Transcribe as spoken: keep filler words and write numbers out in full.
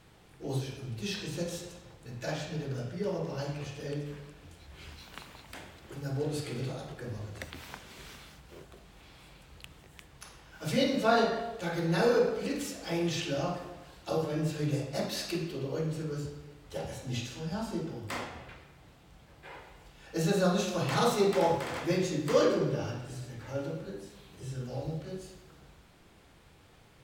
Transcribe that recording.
wo sich auf den Tisch gesetzt, eine Tasche mit dem Papier reingestellt und dann wurde das Gewitter abgewartet. Auf jeden Fall der genaue Blitzeinschlag, auch wenn es heute Apps gibt oder irgend sowas, der ist nicht vorhersehbar. Es ist ja nicht vorhersehbar, welche Wirkung der hat. Ist es ein kalter Blitz? Ist es ein warmer Blitz?